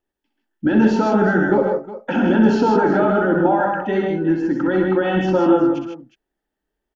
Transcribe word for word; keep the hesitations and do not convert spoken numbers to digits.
Minnesota Minnesota Governor Mark Dayton is the great-grandson of